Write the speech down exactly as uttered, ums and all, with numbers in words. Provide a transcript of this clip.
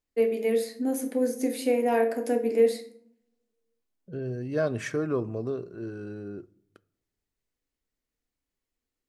verebilir? Nasıl pozitif şeyler katabilir? Ee, yani şöyle olmalı.